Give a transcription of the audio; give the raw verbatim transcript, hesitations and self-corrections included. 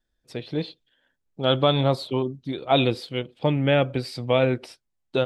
tatsächlich. In Albanien hast du die, alles, von Meer bis Wald,